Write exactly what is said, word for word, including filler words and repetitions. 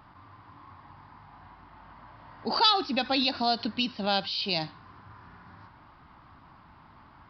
Уха у тебя поехала, тупица вообще.